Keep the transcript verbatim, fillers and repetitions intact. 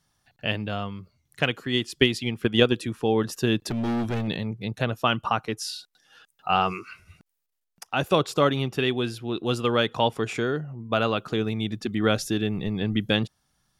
and um, kind of create space even for the other two forwards to to move and, and, and kind of find pockets. Um, I thought starting him today was was the right call for sure. Barella clearly needed to be rested and, and, and be benched.